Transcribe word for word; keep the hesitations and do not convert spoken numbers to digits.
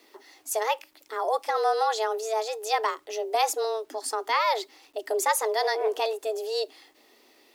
C'est vrai qu'à aucun moment j'ai envisagé de dire bah je baisse mon pourcentage et comme ça ça me donne une qualité de vie